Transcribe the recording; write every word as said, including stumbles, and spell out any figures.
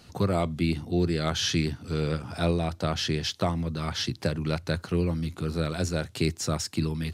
korábbi óriási ö, ellátási és támadási területekről, ami közel ezerkétszáz kilométer